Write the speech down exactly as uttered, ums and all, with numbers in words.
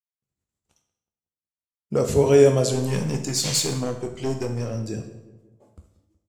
La forêt amazonienne est essentiellement peuplée d'Amérindiens.